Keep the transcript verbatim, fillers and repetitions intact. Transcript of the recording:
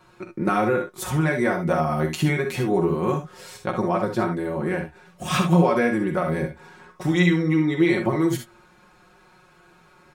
나를 설레게 한다. 키에르 케고르. 약간 와닿지 않네요. 예. 확 와닿아야 됩니다. 예. 구이육육 님이 박명수